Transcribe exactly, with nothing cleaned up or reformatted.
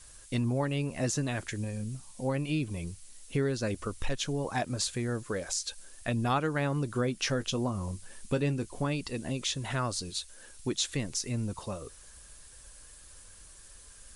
In morning as in afternoon, or in evening, here is a perpetual atmosphere of rest, and not around the great church alone, but in the quaint and ancient houses which fence in the close.